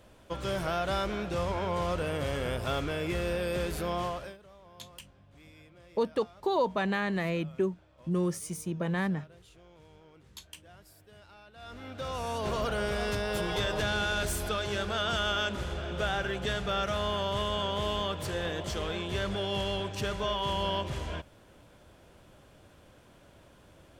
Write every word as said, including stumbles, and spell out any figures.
Otoko banana edo n'osisi banana. توی دستای من برگ برات چای موکبا